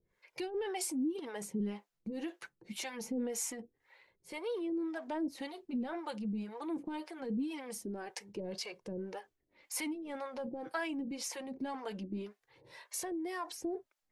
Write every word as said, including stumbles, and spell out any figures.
Görmemesi değil mesele, görüp küçümsemesi. Senin yanında ben sönük bir lamba gibiyim. Bunun farkında değil misin artık gerçekten de? Senin yanında ben aynı bir sönük lamba gibiyim. Sen ne yapsan